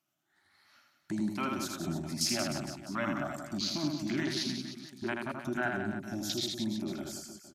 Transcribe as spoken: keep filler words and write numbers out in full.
Pintores como Tiziano, Rembrandt y Giuntileschi la capturaron en sus pinturas.